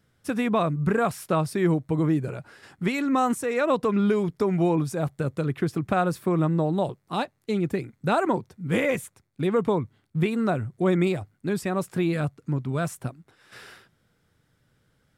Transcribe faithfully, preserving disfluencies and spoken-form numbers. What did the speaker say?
Så det är ju bara brösta sig ihop och gå vidare. Vill man säga något om Luton Wolves ett ett eller Crystal Palace Fulham noll noll? Nej, ingenting. Däremot, visst, Liverpool vinner och är med. Nu senast tre ett mot West Ham.